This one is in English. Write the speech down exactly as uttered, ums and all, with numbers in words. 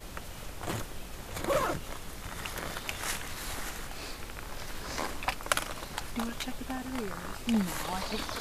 Do you want to check the battery or? No, I think